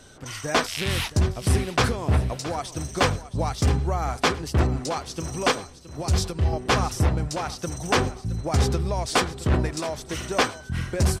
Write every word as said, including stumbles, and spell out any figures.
That's it. I've seen them come, I've watched them go, watched them rise, witnessed them, watched them blow, watched them all blossom and watched them grow, watched the lawsuits when they lost their dough. Best